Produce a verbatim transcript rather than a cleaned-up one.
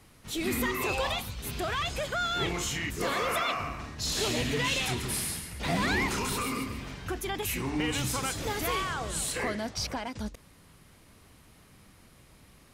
救済そこです。ストライクフォール。存在これくらいで。こちらです。メルソラこの力と